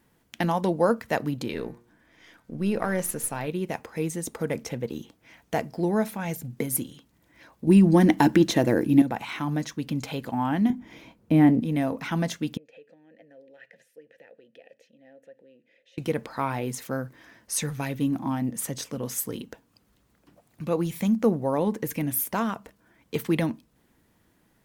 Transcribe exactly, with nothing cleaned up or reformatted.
and all the work that we do. We are a society that praises productivity, that glorifies busy. We one-up each other, you know, about how much we can take on and, you know, how much we can take on and the lack of sleep that we get. You know, it's like we should get a prize for surviving on such little sleep. But we think the world is going to stop if we don't